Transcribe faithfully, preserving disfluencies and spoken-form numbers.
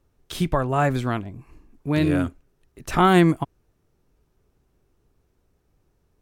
keep our lives running. When yeah. time